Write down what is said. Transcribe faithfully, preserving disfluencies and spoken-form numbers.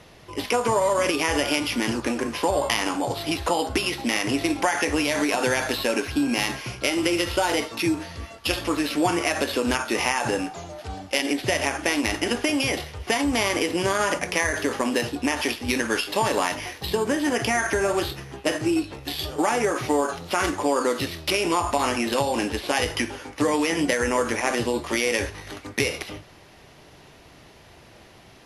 Skeletor already has a henchman who can control animals. He's called Beastman. He's in practically every other episode of He-Man, and they decided to, just for this one episode, not to have him, and instead have Fangman. And the thing is, Fangman is not a character from the Masters of the Universe toy line, so this is a character that was that the writer for Time Corridor just came up on his own and decided to throw in there in order to have his little creative bit.